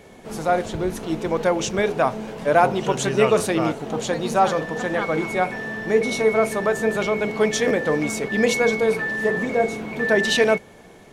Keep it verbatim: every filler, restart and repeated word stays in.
Cezary Przybylski i Tymoteusz Myrda, radni poprzedniego zarząd, sejmiku, tak. poprzedni zarząd, poprzednia koalicja. My dzisiaj wraz z obecnym zarządem kończymy tę misję i myślę, że to jest, jak widać tutaj dzisiaj na